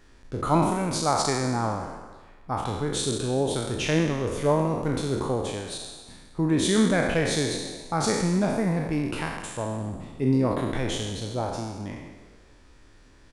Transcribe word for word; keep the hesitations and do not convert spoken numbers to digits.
The conference lasted an hour, after which the doors of the chamber were thrown open to the courtiers, who resumed their places as if nothing had been kept from them in the occupations of that evening.